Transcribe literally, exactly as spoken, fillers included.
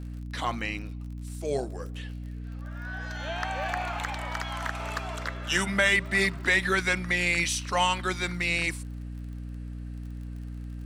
coming forward. You may be bigger than me, stronger than me,